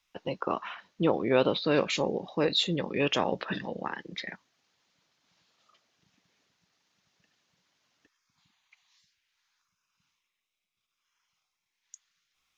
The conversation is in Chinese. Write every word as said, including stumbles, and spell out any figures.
那个纽约的，所以有时候我会去纽约找我朋友玩，这样。